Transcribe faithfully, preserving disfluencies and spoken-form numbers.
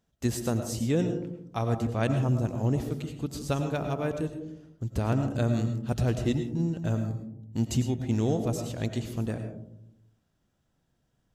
distanzieren, aber die beiden haben dann auch nicht wirklich gut zusammengearbeitet. Und dann ähm, hat halt hinten ähm, ein Thibaut Pinot, was ich eigentlich von der